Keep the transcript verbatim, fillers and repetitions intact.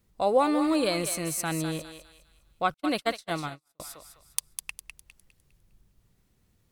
ɔwɔ no ho yɛ nsensanee, watwe ne kɛkyerɛma nso.